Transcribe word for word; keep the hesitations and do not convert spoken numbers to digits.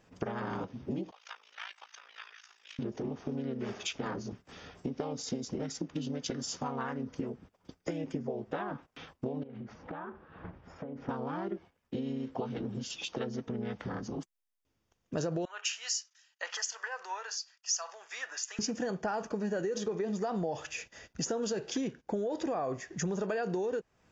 para me contaminar e contaminar minha família. Eu tenho uma família dentro de casa. Então, assim, não é simplesmente eles falarem que eu tenho que voltar, vou me arriscar sem salário e correndo risco de trazer para minha casa. Mas a boa notícia é que as trabalhadoras que salvam vidas têm se enfrentado com verdadeiros governos da morte. Estamos aqui com outro áudio de uma trabalhadora